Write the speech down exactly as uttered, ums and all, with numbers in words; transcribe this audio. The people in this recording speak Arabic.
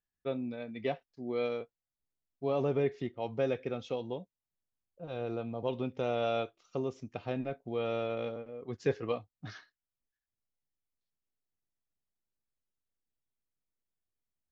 نجحت و... والله يبارك فيك، عقبالك كده ان شاء الله. آه، لما برضو انت تخلص امتحانك و... وتسافر بقى.